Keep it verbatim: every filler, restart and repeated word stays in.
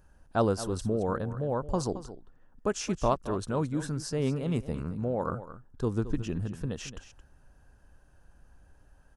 Alice was more and more puzzled, but she thought there was no use in saying anything more till the pigeon had finished.